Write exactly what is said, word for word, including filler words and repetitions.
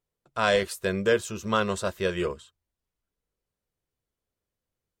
a extender sus manos hacia Dios.